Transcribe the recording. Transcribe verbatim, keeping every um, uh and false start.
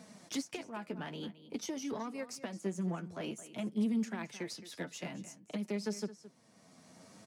Just get Rocket Money. It shows you all of your expenses in one place and even tracks your subscriptions. And if there's a su-